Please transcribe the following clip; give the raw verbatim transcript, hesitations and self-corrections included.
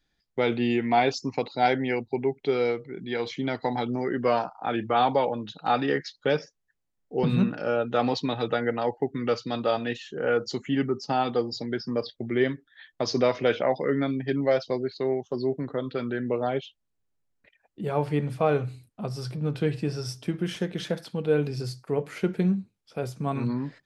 weil die meisten vertreiben ihre Produkte, die aus China kommen, halt nur über Alibaba und AliExpress. Und mhm. äh, da muss man halt dann genau gucken, dass man da nicht äh, zu viel bezahlt. Das ist so ein bisschen das Problem. Hast du da vielleicht auch irgendeinen Hinweis, was ich so versuchen könnte in dem Bereich? Ja, auf jeden Fall. Also es gibt natürlich dieses typische Geschäftsmodell, dieses Dropshipping. Das heißt, man Mhm.